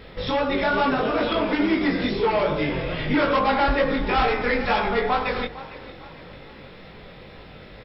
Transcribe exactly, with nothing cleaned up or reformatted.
Soldi che ha mandato, dove sono finiti questi soldi? Io sto pagando a Italia in trenta anni, ma hai fatto